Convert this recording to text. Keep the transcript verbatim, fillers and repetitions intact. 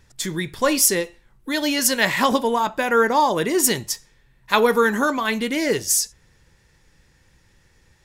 To replace it really isn't a hell of a lot better at all. It isn't. However, in her mind, it is.